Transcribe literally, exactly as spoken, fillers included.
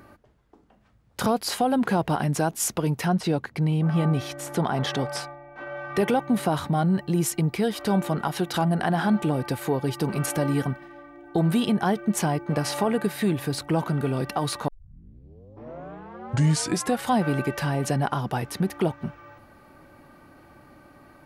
Trotz vollem Körpereinsatz bringt Hans-Jörg Gnehm hier nichts zum Einsturz. Der Glockenfachmann ließ im Kirchturm von Affeltrangen eine Handläutevorrichtung installieren, um wie in alten Zeiten das volle Gefühl fürs Glockengeläut auskommen. Dies ist der freiwillige Teil seiner Arbeit mit Glocken.